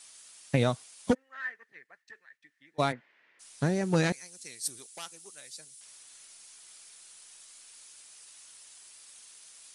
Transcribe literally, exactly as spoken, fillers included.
Hay không? Không ai có thể bắt chước lại chữ ký của anh. Đấy, em mời anh, anh có thể sử dụng qua cái bút này xem.